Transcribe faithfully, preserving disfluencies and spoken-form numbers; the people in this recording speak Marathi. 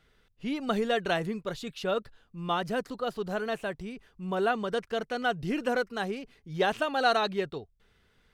ही महिला ड्रायव्हिंग प्रशिक्षक माझ्या चुका सुधारण्यासाठी मला मदत करताना धीर धरत नाही याचा मला राग येतो.